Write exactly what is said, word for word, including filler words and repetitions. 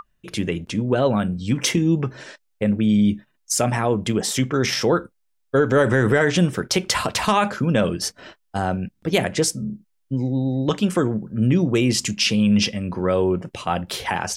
Do they do well on YouTube? Can we somehow do a super short version for TikTok? Who knows? Um, but yeah, just looking for new ways to change and grow the podcast.